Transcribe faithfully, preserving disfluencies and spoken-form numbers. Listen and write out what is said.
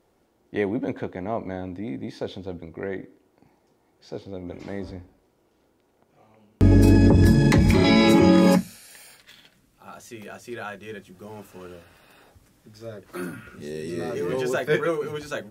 Yeah, we've been cooking up, man. These, these sessions have been great. These sessions have been amazing. I see. I see the idea that you're going for, though. Exactly. Yeah, yeah. It was just like real. It was just like.